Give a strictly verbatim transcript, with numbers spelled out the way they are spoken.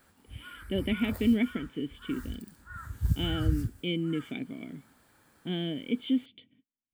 though there have been references to them um, in New five R. Uh, it's just